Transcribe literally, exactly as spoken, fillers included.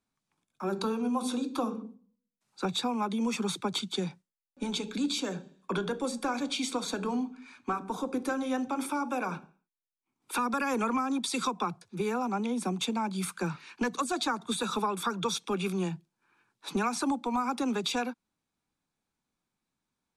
Ale to je mi moc líto, začal mladý muž rozpačitě. Jenže klíče od depozitáře číslo sedm má pochopitelně jen pan Fábera. Fábera je normální psychopat, vyjela na něj zamčená dívka. Hned od začátku se choval fakt dost podivně. Měla jsem mu pomáhat jen večer,